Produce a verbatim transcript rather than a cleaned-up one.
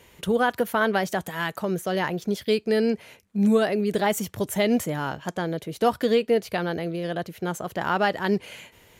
Motorrad gefahren, weil ich dachte, ah, komm, es soll ja eigentlich nicht regnen, nur irgendwie dreißig Prozent. Ja, hat dann natürlich doch geregnet. Ich kam dann irgendwie relativ nass auf der Arbeit an.